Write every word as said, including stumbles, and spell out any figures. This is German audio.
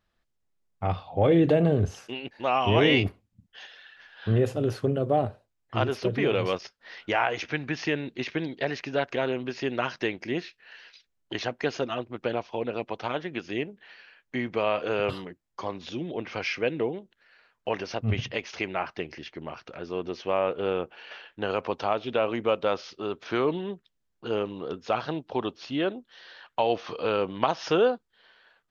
Ahoi Dennis. Hm, Jo, Ahoi, mir ist alles wunderbar. Wie sieht's alles bei supi dir oder aus? was? Ja, ich bin ein bisschen, ich bin ehrlich gesagt gerade ein bisschen nachdenklich. Ich habe gestern Abend mit meiner Frau eine Reportage gesehen über ähm, Konsum und Verschwendung und es hat mich Mhm. extrem nachdenklich gemacht. Also das war äh, eine Reportage darüber, dass äh, Firmen ähm, Sachen produzieren auf äh, Masse